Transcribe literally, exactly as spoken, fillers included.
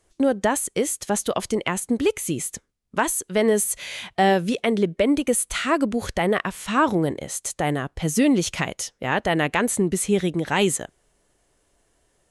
nur das ist, was du auf den ersten Blick siehst? Was, wenn es äh, wie ein lebendiges Tagebuch deiner Erfahrungen ist, deiner Persönlichkeit, ja, deiner ganzen bisherigen Reise?